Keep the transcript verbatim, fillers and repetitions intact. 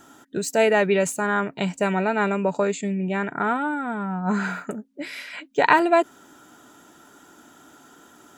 دوستای دبیرستانم احتمالاً الان با خودشون میگن آه که البته